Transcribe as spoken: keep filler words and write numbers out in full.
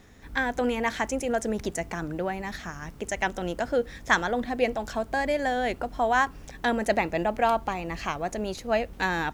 อ่าตรงนี้นะคะจริงๆเราจะมีกิจกรรมด้วยนะคะกิจกรรมตรงนี้ก็คือสามารถลงทะเบียนตรงเคาน์เตอร์ได้เลยก็เพราะว่าเออมันจะแบ่งเป็นรอบๆไปนะคะว่าจะมีช่วยอ่า